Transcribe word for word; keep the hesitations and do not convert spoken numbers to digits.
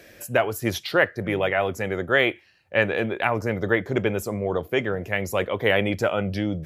that was his trick, to be like Alexander the Great. And, and Alexander the Great could have been this immortal figure, and Kang's like, okay, I need to undo